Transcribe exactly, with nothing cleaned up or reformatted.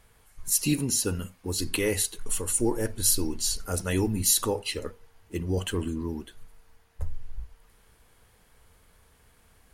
Stevenson was a guest for four episodes as Naomi Scotcher in Waterloo Road.